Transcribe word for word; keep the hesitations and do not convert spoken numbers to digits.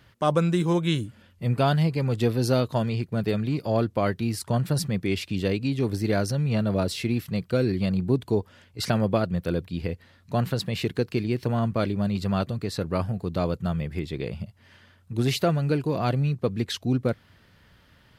पाबंदी होगी। इम्कान है कि मुजव्वज़ा कौमी हिकमत अमली ऑल पार्टीज़ कॉन्फ्रेंस में पेश की जाएगी, जो वज़ीर आज़म या नवाज शरीफ ने कल यानी बुध को इस्लामाबाद में तलब की है। कॉन्फ्रेंस में शिरकत के लिए तमाम पार्लिमानी जमातों के सरबराहों को दावतनामे भेजे गए हैं। गुज़िश्ता मंगल को आर्मी पब्लिक स्कूल पर